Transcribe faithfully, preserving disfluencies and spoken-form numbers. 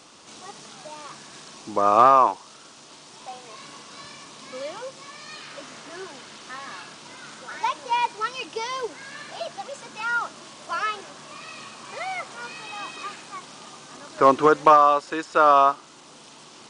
What's that? Wow. Blue? It's goo. Ah. Look, Dad, it's on your goo. Hey, let me sit down. Fine. Don't wet balls, Sisa.